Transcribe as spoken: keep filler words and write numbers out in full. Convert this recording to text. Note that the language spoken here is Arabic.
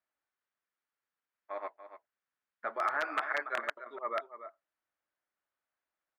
آه، آه. طب أهم حاجة لاحظتوها بقى